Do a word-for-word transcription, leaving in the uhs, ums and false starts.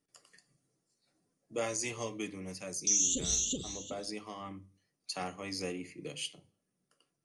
بعضی ها بدون تزیین بودن، اما بعضی ها هم طرح‌های ظریفی داشتن.